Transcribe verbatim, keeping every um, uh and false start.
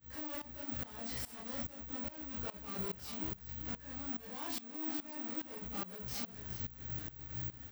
जखन अपन काज समय पर पूरा नहि कऽ पाबैत छी तखन हम निराश रूपमे नहि रहि पाबैत छी।